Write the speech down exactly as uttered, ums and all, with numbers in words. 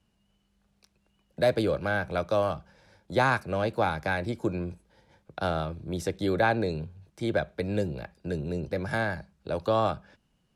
ได้ประโยชน์มากแล้วก็ยากน้อยกว่าการที่คุณมีสกิลด้านหนึ่งที่แบบเป็นหนึ่งอ่ะหนึ่ง หนึ่งเต็มห้าแล้วก็